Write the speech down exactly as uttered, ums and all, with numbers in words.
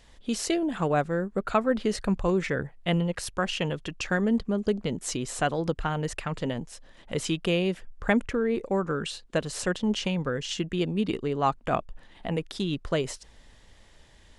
He soon, however, recovered his composure, and an expression of determined malignancy settled upon his countenance, as he gave peremptory orders that a certain chamber should be immediately locked up, and the key placed